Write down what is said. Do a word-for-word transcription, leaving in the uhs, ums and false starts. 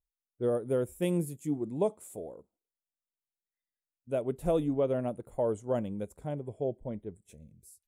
There are, there are things that you would look for that would tell you whether or not the car is running. That's kind of the whole point of James.